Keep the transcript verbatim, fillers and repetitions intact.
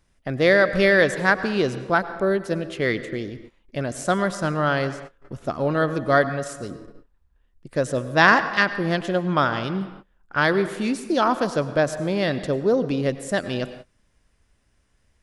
and there appear as happy as blackbirds in a cherry tree in a summer sunrise with the owner of the garden asleep. Because of that apprehension of mine, I refused the office of best man till Willoughby had sent me a